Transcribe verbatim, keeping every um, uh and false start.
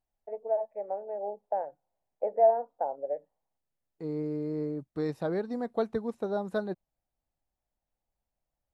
Película que más me gusta es de Adam Sandler. Eh, pues a ver, dime cuál te gusta de Adam Sandler.